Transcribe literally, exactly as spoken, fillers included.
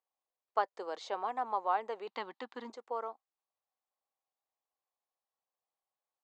பத்து வருஷமா நம்ம வாழ்ந்த வீட்டை விட்டு பிரிஞ்சு போறோம்.